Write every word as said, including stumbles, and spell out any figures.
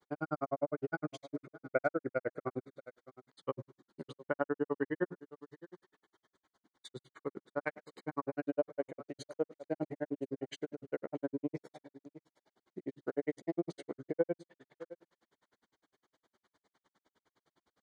Now, yeah, I'm just going to put the battery back on. Back on. So here's the battery over here. Over here. Just put it back, kind of line it up. I got these clips down here. You can make sure that they're underneath. underneath. These bracings were good.